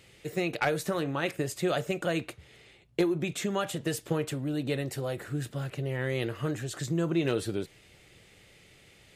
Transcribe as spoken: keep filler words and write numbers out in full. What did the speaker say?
I think I was telling Mike this too. I think like it would be too much at this point to really get into like who's Black Canary and Huntress because nobody knows who those.